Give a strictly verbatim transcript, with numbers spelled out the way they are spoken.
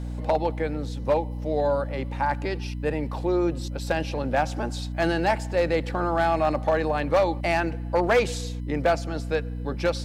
Republicans vote for a package that includes essential investments, and the next day they turn around on a party line vote and erase the investments that were just